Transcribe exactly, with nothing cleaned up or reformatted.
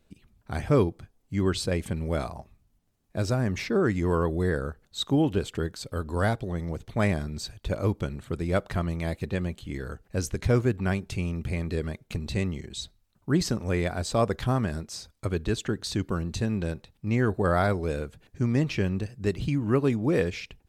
I hope you are safe and well. As I am sure you are aware, school districts are grappling with plans to open for the upcoming academic year as the covid nineteen pandemic continues. Recently, I saw the comments of a district superintendent near where I live who mentioned that he really wished